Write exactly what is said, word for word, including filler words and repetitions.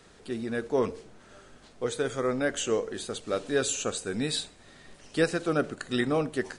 και γυναικών, ώστε έφερον έξω εις τας πλατείας τους ασθενείς και έθετον επικλινών και